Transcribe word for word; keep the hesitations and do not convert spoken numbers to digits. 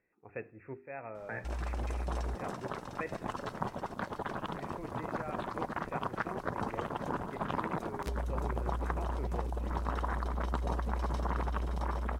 En fait, il faut faire, euh, ouais. il faut faire beaucoup. En fait, il faut déjà beaucoup faire confiance. Et il y a aussi une question de d'enregistrement qu'aujourd'hui,